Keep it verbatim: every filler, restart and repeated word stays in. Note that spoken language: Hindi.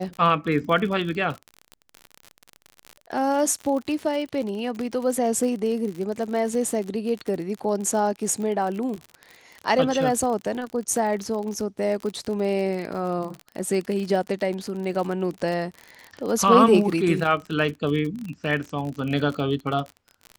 हाँ प्लीज, स्पॉटिफाई पे क्या? स्पॉटिफाई पे नहीं, अभी तो बस ऐसे ही देख रही थी, मतलब मैं ऐसे सेग्रीगेट कर रही थी कौन सा किस में डालूं। अरे मतलब अच्छा। ऐसा होता है ना, कुछ सैड सॉन्ग्स होते हैं, कुछ तुम्हें अ, ऐसे कहीं जाते टाइम सुनने का मन होता है, तो बस हाँ वही हाँ, देख मूड रही के थी। हिसाब से, लाइक कभी सैड सॉन्ग सुनने का, कभी थोड़ा